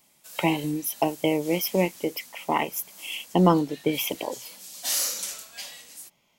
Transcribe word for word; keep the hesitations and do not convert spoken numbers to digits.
presence of the resurrected Christ among the disciples.